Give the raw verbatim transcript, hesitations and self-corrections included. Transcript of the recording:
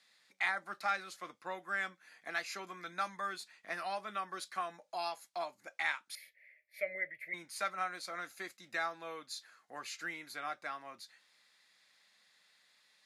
advertisers for the program, and I show them the numbers, and all the numbers come off of the apps. Somewhere between seven hundred, seven hundred fifty downloads or streams, they're not downloads.